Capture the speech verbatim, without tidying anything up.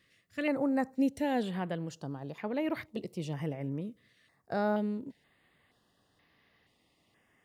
خلينا نقول نتاج هذا المجتمع اللي حوالي رحت بالاتجاه العلمي.